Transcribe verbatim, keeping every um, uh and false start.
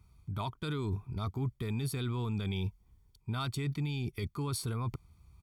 doctor నాకు tennis elbow ఉందని, నా చేతిని ఎక్కువ శ్రమ